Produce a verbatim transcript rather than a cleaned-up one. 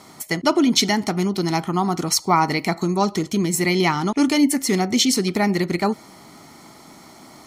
Dopo l'incidente avvenuto nella cronometro squadre che ha coinvolto il team israeliano, l'organizzazione ha deciso di prendere precauzioni